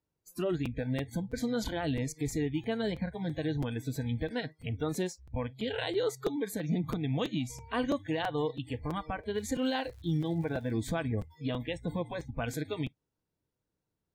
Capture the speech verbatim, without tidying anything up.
trolls de internet son personas reales que se dedican a dejar comentarios molestos en internet. Entonces, ¿por qué rayos conversarían con emojis? Algo creado y que forma parte del celular y no un verdadero usuario. Y aunque esto fue puesto para ser cómico,